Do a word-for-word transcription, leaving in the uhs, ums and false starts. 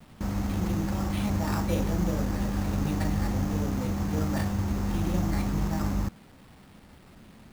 มินก็แทบจะอัปเดตเรื่องเดิมเลยมีปัญหาเรื่องเดิมเลยเรื่องแบบที่เรื่องไหนไม่เล่า